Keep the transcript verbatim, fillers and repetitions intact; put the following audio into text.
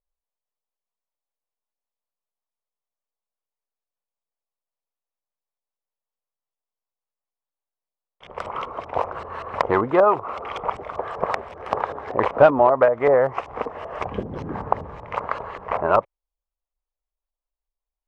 Here we go. There's Petmore back there. And up.